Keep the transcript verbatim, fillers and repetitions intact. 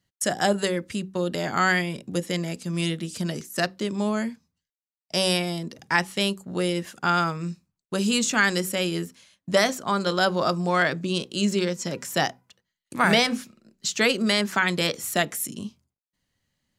to other people that aren't within that community can accept it more. And I think with um, what he's trying to say is that's on the level of more being easier to accept. Right. Men, straight men find that sexy.